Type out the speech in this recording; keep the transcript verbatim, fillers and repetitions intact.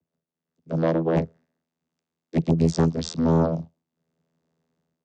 No matter what, it can be something small.